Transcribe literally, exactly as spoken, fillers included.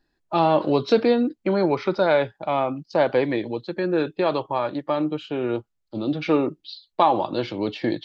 啊、我这边因为我是在啊、在北美，我这边的钓的话，一般都是可能都是傍晚的时候去，